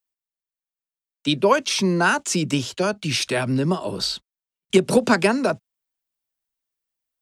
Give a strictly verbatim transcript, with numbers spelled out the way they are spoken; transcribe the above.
Die deutschen Nazi-Dichter, die sterben nimmer aus. Ihr Propaganda